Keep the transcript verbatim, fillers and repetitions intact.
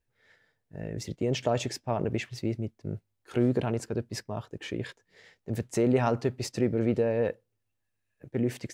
Äh, unsere Dienstleistungspartner, beispielsweise mit dem Krüger, habe ich jetzt gerade etwas gemacht, eine Geschichte. Dann erzähle ich halt etwas darüber, wie der Belüftungs